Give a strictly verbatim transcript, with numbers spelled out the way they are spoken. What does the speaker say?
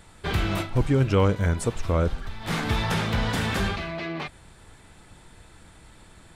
Hope you enjoy and subscribe.